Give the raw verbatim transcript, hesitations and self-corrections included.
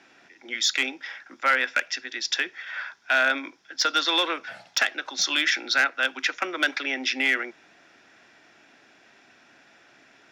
new scheme, and very effective it is too. Um, so there's a lot of technical solutions out there which are fundamentally engineering.